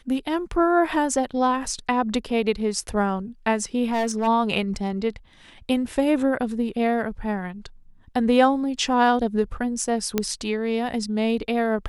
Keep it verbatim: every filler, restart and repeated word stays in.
The emperor has at last abdicated his throne, as he has long intended, in favor of the heir apparent, and the only child of the Princess Wisteria is made heir apparent